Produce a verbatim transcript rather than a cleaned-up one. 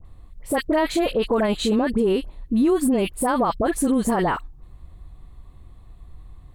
सतराशे एकोणऐंशी मध्ये यूजनेटचा वापर सुरू झाला.